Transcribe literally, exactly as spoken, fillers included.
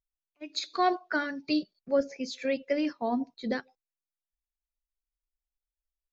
Edgecombe County was historically home to the